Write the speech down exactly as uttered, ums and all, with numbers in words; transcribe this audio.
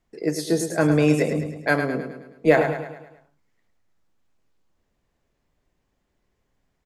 it's just amazing. Um, yeah.